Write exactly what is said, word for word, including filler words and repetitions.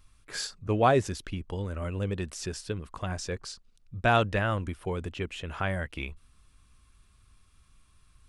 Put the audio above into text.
The wisest people in our limited system of classics bowed down before the Egyptian hierarchy.